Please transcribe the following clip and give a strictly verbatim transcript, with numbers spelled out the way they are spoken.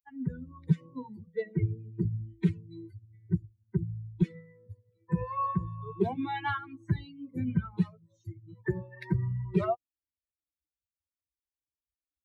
a new day. The woman I'm thinking of, she loves